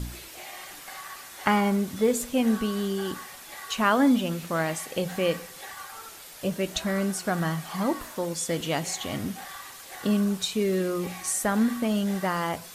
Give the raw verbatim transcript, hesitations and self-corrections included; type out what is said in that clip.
And this can be challenging for us if it if it turns from a helpful suggestion into something that